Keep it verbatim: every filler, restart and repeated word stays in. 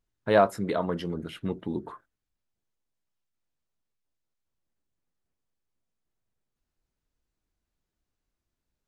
Hayatın bir amacı mıdır? Mutluluk.